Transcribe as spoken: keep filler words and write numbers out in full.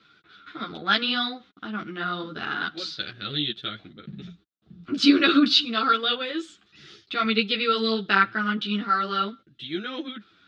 I'm a millennial. I don't know that. What the hell are you talking about? Do you know who Jean Harlow is? Do you want me to give you a little background on Jean Harlow? Do you know who